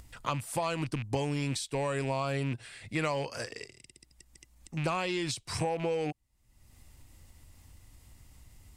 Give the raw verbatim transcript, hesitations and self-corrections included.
I'm fine with the bullying storyline. You know, uh, Nia's promo